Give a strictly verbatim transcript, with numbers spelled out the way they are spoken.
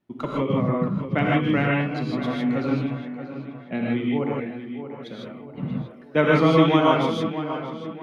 a couple of our family friends, and my cousin, and we ordered. So there was only one option.